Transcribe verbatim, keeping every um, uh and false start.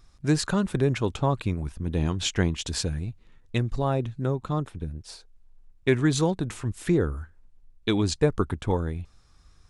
This confidential talking with Madame, strange to say, implied no confidence. It resulted from fear. It was deprecatory.